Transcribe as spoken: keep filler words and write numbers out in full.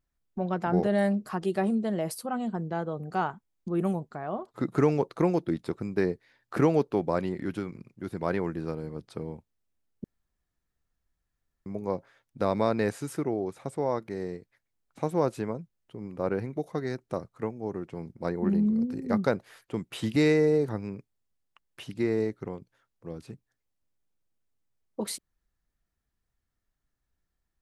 뭔가 뭐 남들은 가기가 힘든 레스토랑에 간다던가 뭐 이런 건가요? 그, 그런 것 그런 것도 있죠. 근데 그런 것도 많이 요즘 요새 많이 올리잖아요, 맞죠? 뭔가 나만의 스스로 사소하게 사소하지만 좀 나를 행복하게 했다 그런 거를 좀 많이 올린 것 같아요. 음, 약간 좀 비계 강 비계 그런 뭐라 하지? 혹시